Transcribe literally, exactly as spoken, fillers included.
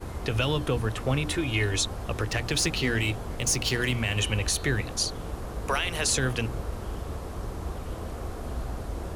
developed over twenty-two years of protective security and security management experience. Brian has served in